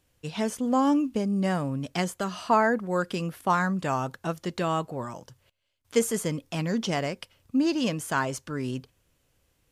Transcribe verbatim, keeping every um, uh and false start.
has long been known as the hard-working farm dog of the dog world. This is an energetic, medium-sized breed